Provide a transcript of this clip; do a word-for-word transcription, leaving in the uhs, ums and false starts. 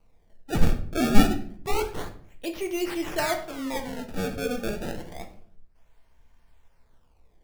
Introduce yourself and then